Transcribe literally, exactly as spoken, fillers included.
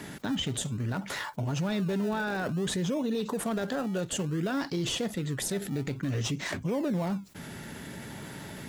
chez Turbulent. On rejoint Benoît Beauséjour, il est cofondateur de Turbulent et chef exécutif des technologies. Bonjour Benoît.